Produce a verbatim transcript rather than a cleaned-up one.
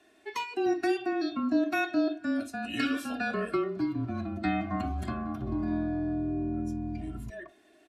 That's beautiful, man.